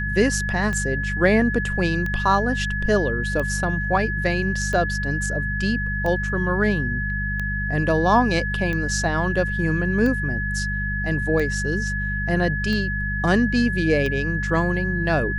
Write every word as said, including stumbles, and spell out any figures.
This passage ran between polished pillars of some white-veined substance of deep ultramarine, and along it came the sound of human movements and voices and a deep, undeviating, droning note.